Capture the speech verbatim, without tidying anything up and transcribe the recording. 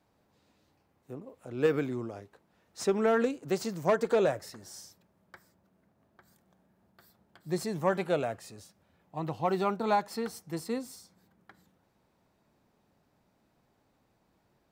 you know, a label you like. Similarly, this is vertical axis. This is vertical axis. On the horizontal axis, this is